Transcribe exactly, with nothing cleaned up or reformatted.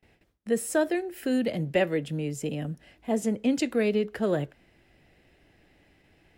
The Southern Food and Beverage Museum has an integrated collection.